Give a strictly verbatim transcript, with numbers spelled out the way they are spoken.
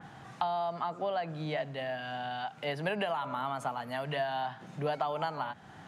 Um, aku lagi ada, ya sebenarnya udah lama masalahnya, udah dua tahunan lah.